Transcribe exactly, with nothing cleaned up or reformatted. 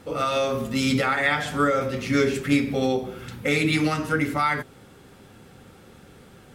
of the diaspora of the Jewish people, A D one thirty-five.